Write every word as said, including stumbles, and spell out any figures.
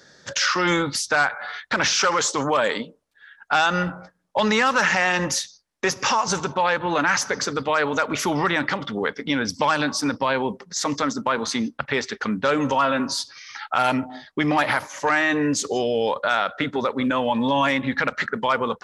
truths that kind of show us the way. Um, on the other hand, there's parts of the Bible and aspects of the Bible that we feel really uncomfortable with. You know, there's violence in the Bible. Sometimes the Bible seems, appears to condone violence. Um, we might have friends or uh, people that we know online who kind of pick the Bible